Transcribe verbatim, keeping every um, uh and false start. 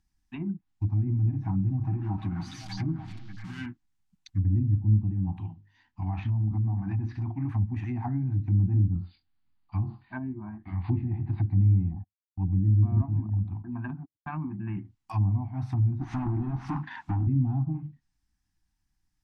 وطريق المدارس عندنا طريق العطية حلو. مم. بالليل بيكون طريق مقطوع، او عشان هو مجمع مدارس كده كله، فما فيهوش اي حاجه غير المدارس بس. خلاص. ايوه ايوه. ما فيهوش اي حته سكنيه يعني. وبالليل بيكون طريق فراحوا مقطوع. المدرسة الثانوي بالليل. اه راحوا اصلا مدرسه الثانوي بالليل اصلا، واخدين معاهم